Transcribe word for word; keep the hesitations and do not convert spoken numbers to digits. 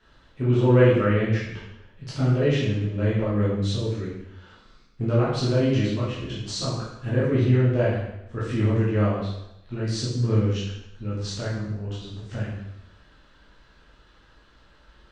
It was already very ancient. Its foundation had been laid by Roman soldiery. In the lapse of ages, much of it had sunk, and every here and there, for a few hundred yards, it lay submerged under the stagnant waters of the fen.